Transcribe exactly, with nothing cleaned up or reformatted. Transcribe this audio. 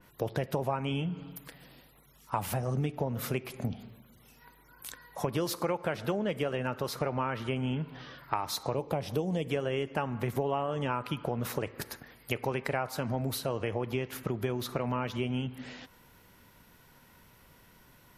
potetovaný a velmi konfliktní. Chodil skoro každou neděli na to shromáždění a skoro každou neděli tam vyvolal nějaký konflikt. Několikrát jsem ho musel vyhodit v průběhu shromáždění.